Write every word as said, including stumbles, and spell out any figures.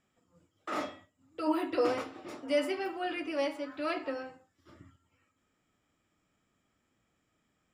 Toy toy, जैसे मैं बोल रही थी वैसे टोय टोय।